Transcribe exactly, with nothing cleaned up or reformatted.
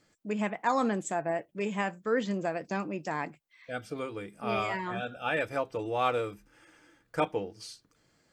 we have elements of it. We have versions of it, don't we, Doug? Absolutely. Yeah. Uh, and I have helped a lot of couples